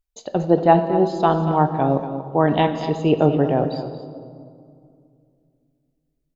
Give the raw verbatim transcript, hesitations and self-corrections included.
of the death of his son Marco for an ecstasy overdose.